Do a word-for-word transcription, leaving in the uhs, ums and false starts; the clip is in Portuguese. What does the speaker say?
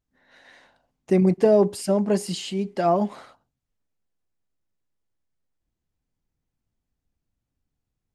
Tem muita opção pra assistir e tal.